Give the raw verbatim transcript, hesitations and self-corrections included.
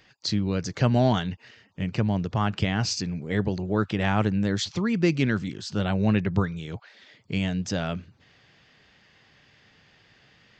to uh, to come on and come on the podcast, and we're able to work it out. And there's three big interviews that I wanted to bring you. And uh,